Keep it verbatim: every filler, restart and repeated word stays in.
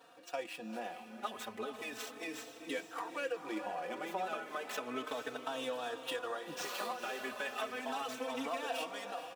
now. Oh, it's unbelievable. Is, is yeah. incredibly high. I mean, if I know, don't make someone look like an A I generated picture of David Beckham, I mean, that's what you get. I mean,